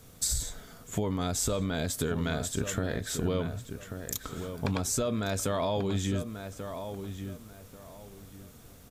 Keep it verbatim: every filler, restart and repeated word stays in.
for my Submaster for master, my tracks. Master, well, master tracks. Well, on my Submaster, I always use.